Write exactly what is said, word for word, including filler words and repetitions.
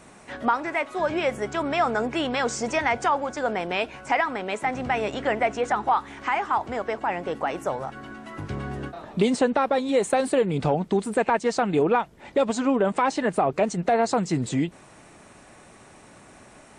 忙着在坐月子，就没有能力、没有时间来照顾这个美眉，才让美眉三更半夜一个人在街上晃。还好没有被坏人给拐走了。凌晨大半夜，三岁的女童独自在大街上流浪，要不是路人发现的早，赶紧带她上警局。